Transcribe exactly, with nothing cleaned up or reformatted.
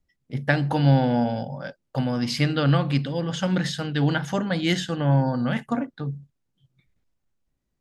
Están como, como diciendo, no, que todos los hombres son de una forma y eso no, no es correcto.